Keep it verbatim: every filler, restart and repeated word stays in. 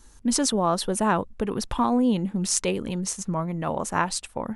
Missus Wallace was out, but it was Pauline whom stately Missus Morgan Knowles asked for.